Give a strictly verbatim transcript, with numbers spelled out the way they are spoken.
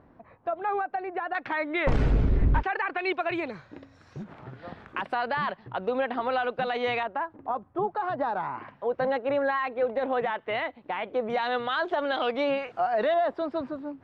तब ना हुआ तनी ज्यादा खाएंगे। सरदार तनी पकड़िए ना। आ सरदार अब दो मिनट हम लालू का लाइएगा था। अब तू कहाँ जा रहा है? वो तंगा क्रीम लगा के उज्जर हो जाते हैं, काहे के बियाह में माल सब न होगी। अरे सुन सुन सुन सुन